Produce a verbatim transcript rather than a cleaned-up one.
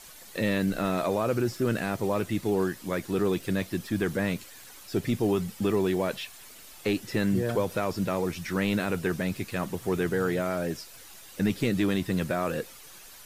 And uh, a lot of it is through an app. A lot of people are like literally connected to their bank. So people would literally watch eight, ten, yeah. twelve thousand dollars drain out of their bank account before their very eyes, and they can't do anything about it.